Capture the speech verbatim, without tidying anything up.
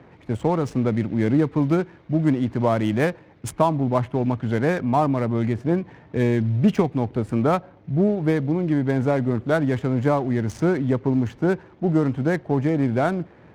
İşte sonrasında bir uyarı yapıldı. Bugün itibariyle İstanbul başta olmak üzere Marmara bölgesinin birçok noktasında bu ve bunun gibi benzer görüntüler yaşanacağı uyarısı yapılmıştı. Bu görüntüde Kocaeli'den